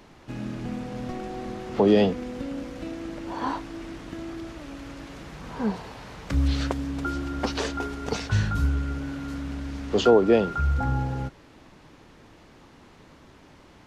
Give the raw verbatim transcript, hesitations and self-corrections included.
我愿意。我说我愿意。